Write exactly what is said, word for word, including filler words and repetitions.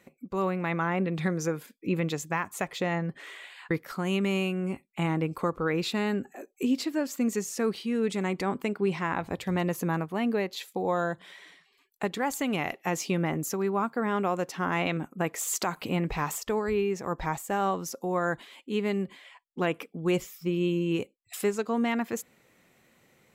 blowing my mind in terms of even just that section. Reclaiming and incorporation. Each of those things is so huge. And I don't think we have a tremendous amount of language for addressing it as humans. So we walk around all the time, like stuck in past stories or past selves, or even like with the physical manifestation